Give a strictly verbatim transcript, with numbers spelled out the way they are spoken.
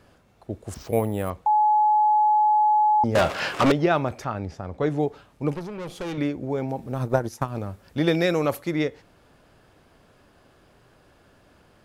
kukufonya amejaa matani sana. Kwa hivyo unapozungumza Kiswahili uwe na hadhari sana. Lile neno unafikirie